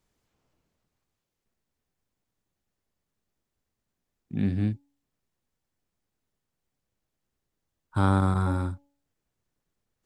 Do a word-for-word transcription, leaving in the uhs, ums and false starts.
हम्म। हाँ।